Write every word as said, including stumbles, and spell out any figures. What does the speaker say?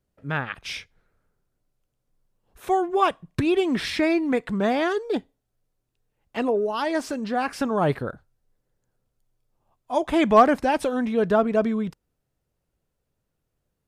match. For what? Beating Shane McMahon? And Elias and Jackson Riker. Okay, bud, if that's earned you a W W E